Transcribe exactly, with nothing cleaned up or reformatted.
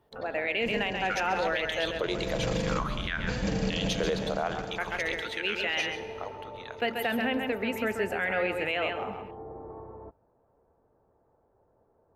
Whether it is a nine to five job or it's a política, sociología, derecho electoral, situation, but sometimes the resources aren't always available.